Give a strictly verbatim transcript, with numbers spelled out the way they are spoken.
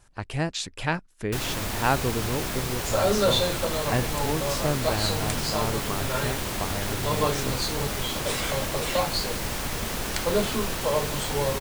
I catch the catfish and haggle them open with myself. And toward sundown I started my campfire.